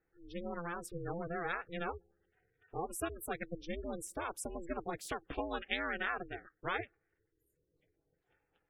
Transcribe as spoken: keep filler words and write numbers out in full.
jingling around so you know where they're at, you know? All of a sudden, it's like if the jingling stops, someone's going to like start pulling Aaron out of there, right?